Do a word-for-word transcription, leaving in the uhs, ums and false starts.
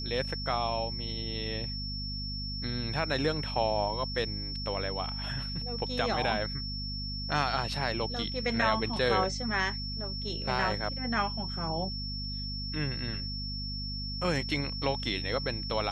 เรดสกาลมีอืมถ้าในเรื่องทอก็เป็นตัวอะไรวะ โล ผมกี้เหรอจำไม่ได้อ่าอ่าใช่โลกิโลกี้เป็นในน้องของเขาอเวนเจอร์ใช่ไหมโลกี้เป็นใช่น้องครับที่เป็นน้องของเขาอืมอืมเออจริงๆโลกิเนี่ยก็เป็นตัว